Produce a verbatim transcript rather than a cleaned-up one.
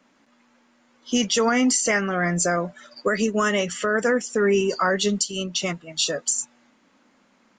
He joined San Lorenzo, where he won a further three Argentine championships.